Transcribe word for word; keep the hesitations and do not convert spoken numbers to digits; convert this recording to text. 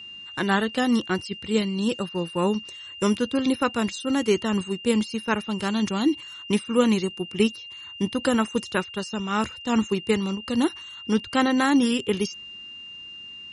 Anaraka ny antsiprian'ny vaovao. Eo amin'ny tontolon'ny fampandrosoana dia tany vohim-peno sy farafangana androany ny filohan'ny Repoblika. Nitokana foto-drafitrasa maro tany vohim-peno manokana notokanana ny